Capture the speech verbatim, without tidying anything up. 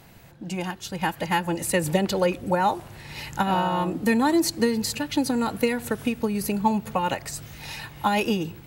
Do you actually have to have when it says ventilate well? Um, um, they're not. Inst the instructions are not there for people using home products, that is